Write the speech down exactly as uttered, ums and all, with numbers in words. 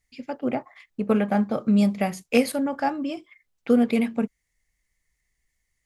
jefatura y por lo tanto, mientras eso no cambie, tú no tienes por